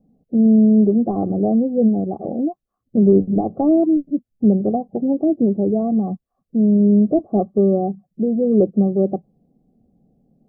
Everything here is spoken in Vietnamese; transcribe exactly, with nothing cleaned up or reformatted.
um, Vũng Tàu mà lên cái gym này là ổn đó. Vì đã có mình cũng đã cũng không có nhiều thời gian mà um, kết hợp vừa đi du lịch mà vừa tập